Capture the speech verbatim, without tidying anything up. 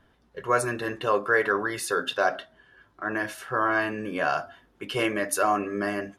It wasn't until greater research that Ornithorhynchia became its own man-